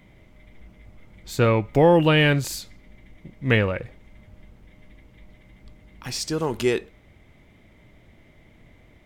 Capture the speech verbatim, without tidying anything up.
So, Borderlands Melee. I still don't get...